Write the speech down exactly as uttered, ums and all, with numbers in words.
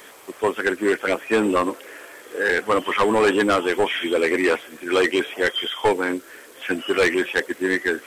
por todo el sacrificio que están haciendo, ¿no? Eh, bueno, pues a uno le llena de gozo y de alegría sentir la Iglesia que es joven, sentir la Iglesia que tiene que